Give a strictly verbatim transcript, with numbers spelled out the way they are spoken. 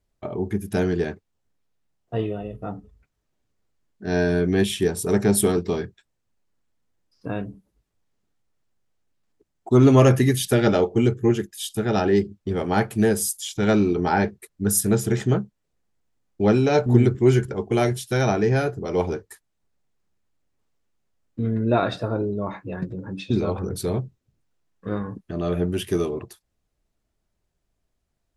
ممكن تتعمل يعني. ايوه ايوه فاهم. آه ماشي، هسألك أنا سؤال طيب. يعني كل مرة تيجي تشتغل أو كل بروجكت تشتغل عليه يبقى معاك ناس تشتغل معاك بس ناس رخمة، ولا كل مم. بروجكت أو كل حاجة تشتغل عليها تبقى لوحدك؟ مم، لا اشتغل لوحدي عادي، ما بحبش اشتغل مع لوحدك ناس. صح؟ اه. أنا ما بحبش كده برضه.